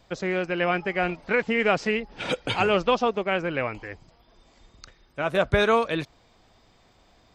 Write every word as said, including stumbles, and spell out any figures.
Los seguidores del Levante, que han recibido así a los dos autocares del Levante. Gracias, Pedro. El